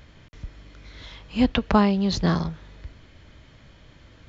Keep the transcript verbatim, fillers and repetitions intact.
я тупая и не знала